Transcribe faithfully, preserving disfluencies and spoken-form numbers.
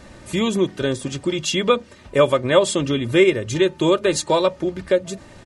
Fios no Trânsito de Curitiba é o Wagnelson de Oliveira, diretor da Escola Pública de